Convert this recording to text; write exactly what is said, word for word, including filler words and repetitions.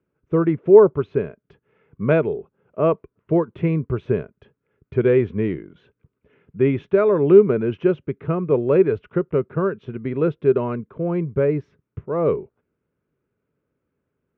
thirty-four percent. Metal, up fourteen percent. Today's news. The Stellar Lumen has just become the latest cryptocurrency to be listed on Coinbase Pro.